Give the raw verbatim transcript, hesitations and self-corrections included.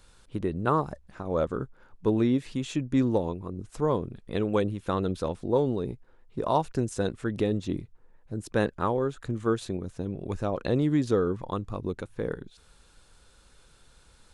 He did not, however, believe he should be long on the throne, and when he found himself lonely, he often sent for Genji, and spent hours conversing with him without any reserve on public affairs.